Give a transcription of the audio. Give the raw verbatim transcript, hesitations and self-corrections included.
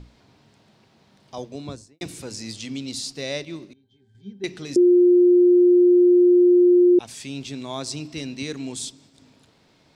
algumas ênfases de ministério e de vida eclesiástica, a fim de nós entendermos